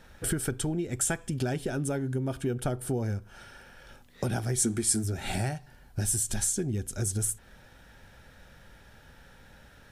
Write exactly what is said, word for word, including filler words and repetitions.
für Fatoni exakt die gleiche Ansage gemacht wie am Tag vorher. Und da war ich so ein bisschen so, hä? Was ist das denn jetzt? Also das